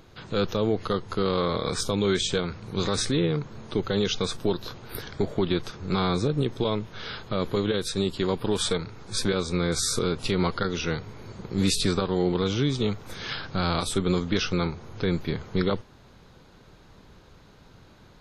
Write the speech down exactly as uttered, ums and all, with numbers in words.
того, как становишься взрослее, то, конечно, спорт уходит на задний план. Появляются некие вопросы, связанные с тем, а как же вести здоровый образ жизни, особенно в бешеном темпе мегаполиса.